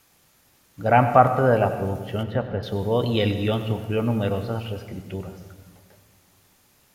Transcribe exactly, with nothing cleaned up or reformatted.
Gran parte de la producción se apresuró y el guion sufrió numerosas reescrituras.